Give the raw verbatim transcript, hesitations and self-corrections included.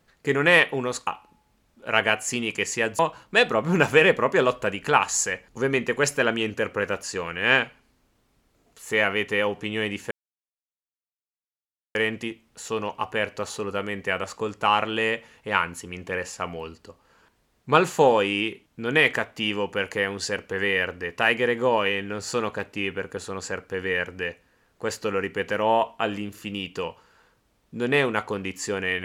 che non è uno ah, ragazzini che si alzano, ma è proprio una vera e propria lotta di classe. Ovviamente questa è la mia interpretazione, eh? Se avete opinioni differenti sono aperto assolutamente ad ascoltarle e anzi mi interessa molto. Malfoy non è cattivo perché è un serpeverde, Tiger e Goyle non sono cattivi perché sono serpeverde, questo lo ripeterò all'infinito, non è una condizione